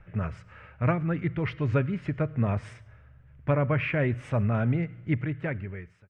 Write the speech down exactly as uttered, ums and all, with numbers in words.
от нас, равно и то, что зависит от нас, порабощается нами и притягивается.